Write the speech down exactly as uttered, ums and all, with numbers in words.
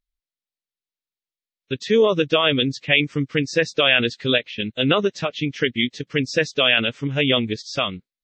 The two other diamonds came from Princess Diana's collection, another touching tribute to Princess Diana from her youngest son.